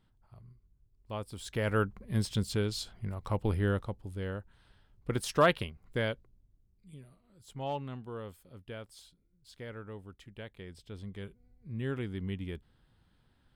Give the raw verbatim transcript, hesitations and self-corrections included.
Um, lots of scattered instances, you know, a couple here, a couple there. But it's striking that, you know, a small number of, of deaths scattered over two decades doesn't get nearly the immediate